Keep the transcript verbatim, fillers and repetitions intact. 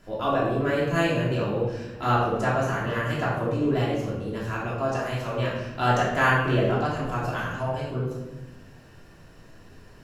โอ้เอาแบบนี้ไหมถ้าอย่างนั้นเดี๋ยวเอ่อผมจะประสานงานให้กับคนที่ดูแลในส่วนนี้นะครับแล้วก็จะให้เขาเนี่ยเอ่อจัดการเปลี่ยนแล้วก็ทำความสะอาดห้องให้คุณ